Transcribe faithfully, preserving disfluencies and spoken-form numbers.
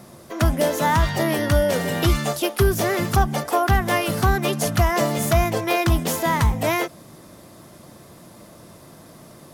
Bu güzel duygu, iki gözün kapkara rayhan içken sen meliksen.